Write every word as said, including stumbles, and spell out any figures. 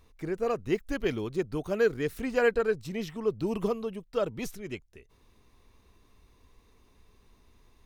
ক্রেতারা দেখতে পেল যে দোকানের রেফ্রিজারেটরের জিনিসগুলো দুর্গন্ধযুক্ত আর বিশ্রী দেখতে।